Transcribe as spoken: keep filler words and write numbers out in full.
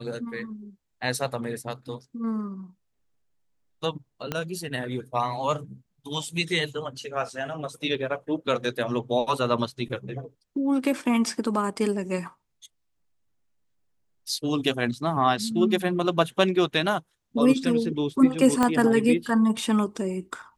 घर पे। हम्म। ऐसा था मेरे साथ तो। हम्म। मतलब अलग ही सिनेरियो था। और दोस्त भी थे एकदम अच्छे खासे, है ना, मस्ती वगैरह खूब करते थे हम लोग, बहुत ज्यादा मस्ती करते थे। स्कूल के फ्रेंड्स की तो बात ही अलग है। स्कूल के फ्रेंड्स ना, हाँ स्कूल के हम्म। फ्रेंड मतलब बचपन के होते हैं ना। और वही उस तो। टाइम से दोस्ती जो उनके होती साथ है हमारी अलग ही बीच। कनेक्शन होता है एक।